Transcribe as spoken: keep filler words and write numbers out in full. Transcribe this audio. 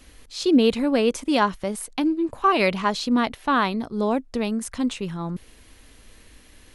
She made her way to the office and inquired how she might find Lord Thring's country home.